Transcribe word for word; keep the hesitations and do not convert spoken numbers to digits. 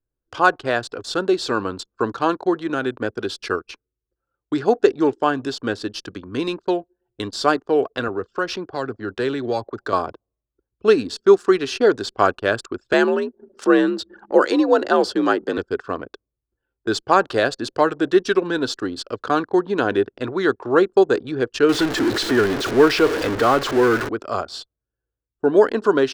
podcast of Sunday sermons from Concord United Methodist Church. We hope that you'll find this message to be meaningful, insightful, and a refreshing part of your daily walk with God. Please feel free to share this podcast with family, friends, or anyone else who might benefit from it. This podcast is part of the digital ministries of Concord United, and we are grateful that you have chosen to experience worship and God's Word with us. For more information